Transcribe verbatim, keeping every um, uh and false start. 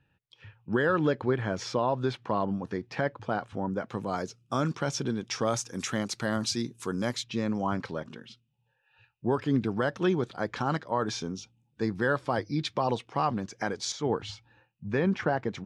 Rare Liquid has solved this problem with a tech platform that provides unprecedented trust and transparency for next-gen wine collectors. Working directly with iconic artisans, they verify each bottle's provenance at its source, then track its